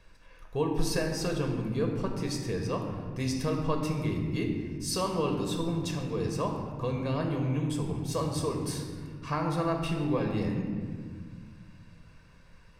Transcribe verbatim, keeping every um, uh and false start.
골프 센서 전문기업 퍼티스트에서 디지털 퍼팅 게임기, 선월드 소금 창고에서 건강한 용융 소금 썬솔트, 항산화 피부 관리엔